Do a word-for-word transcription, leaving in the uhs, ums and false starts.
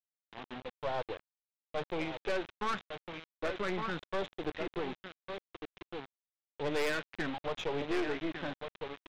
in the project. And so he says first, that's why he says first to the people, when they ask him, what shall we do, he says,